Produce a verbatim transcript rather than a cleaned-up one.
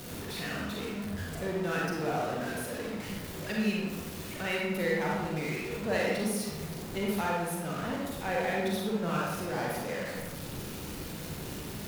challenging. I would not do well in that setting. I mean, I am very happily married, but just if I was not, I, I just would not thrive there.